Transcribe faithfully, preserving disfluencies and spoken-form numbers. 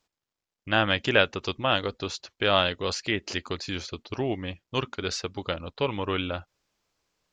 Näeme kiletatud majakatust, peaaegu askeetlikult sisustatud ruumi, nurkadesse pugenud tolmurulle.